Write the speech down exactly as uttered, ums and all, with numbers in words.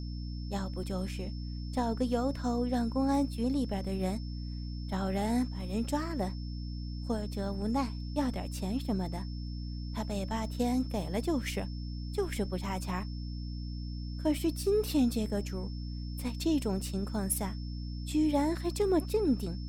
要不就是找个由头让公安局里边的人找人把人抓了，或者无奈要点钱什么的，他北霸天给了就是就是不差钱。可是今天这个主在这种情况下居然还这么镇定，